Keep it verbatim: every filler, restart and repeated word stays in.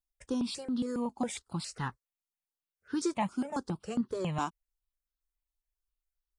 不天心流をこしっこした。藤田文元検定は、